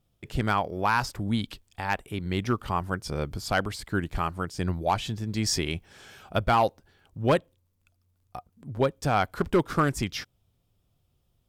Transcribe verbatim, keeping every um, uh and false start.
It came out last week at a major conference, a cybersecurity conference in Washington, D C, about what uh, what uh, cryptocurrency tr-